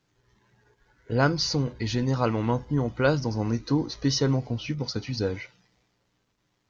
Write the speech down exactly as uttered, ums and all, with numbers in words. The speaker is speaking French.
L'hameçon est généralement maintenu en place dans un étau spécialement conçu pour cet usage.